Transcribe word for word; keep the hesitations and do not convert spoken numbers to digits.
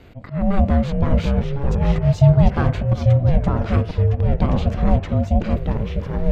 短时态、短时态、短时态、短时态、短时态、短时态、中型态、短时态。